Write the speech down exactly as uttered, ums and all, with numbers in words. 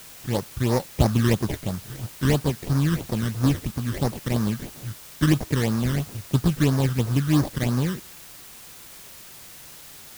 по, по таблеточкам. Эта книжка на двести пятьдесят страниц, электронная, купить ее можно в любую страну,